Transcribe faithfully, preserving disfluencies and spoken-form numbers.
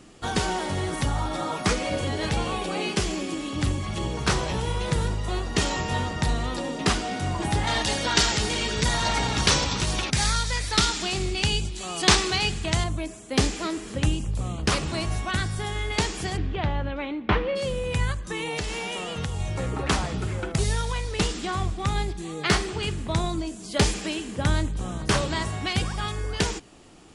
Complete if we try to live together and be happy. You and me are one, and we've only just begun. So let's make a